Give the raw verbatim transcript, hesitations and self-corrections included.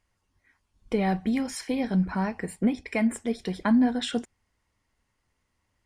Der Biosphärenpark ist nicht gänzlich durch andere Schutz